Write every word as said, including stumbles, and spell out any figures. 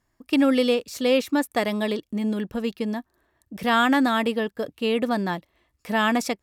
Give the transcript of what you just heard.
ക്കിനുള്ളിലെ ശ്ലേഷ്മസ്തരങ്ങളിൽ നിന്നുദ്ഭവിക്കുന്ന ഘ്രാണനാഡികൾക്കു കേടുവന്നാൽ ഘ്രാണശക്തി